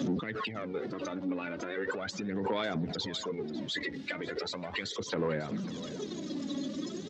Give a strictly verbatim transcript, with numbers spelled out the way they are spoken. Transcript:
kaikkihan tota, nyt me lainataan Eric Westin koko ajan, mutta siis kun kävi tätä samaa keskustelua ja